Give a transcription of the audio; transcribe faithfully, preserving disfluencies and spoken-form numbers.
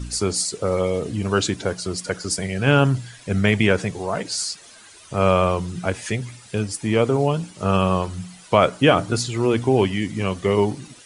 Texas, uh, University of Texas, Texas A and M, and maybe I think Rice, um, I think is the other one. Um, but yeah, this is really cool. You you know, go